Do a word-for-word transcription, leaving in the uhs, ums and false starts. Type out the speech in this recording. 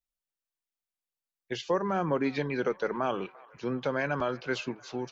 Es forma amb origen hidrotermal, juntament amb altres sulfurs.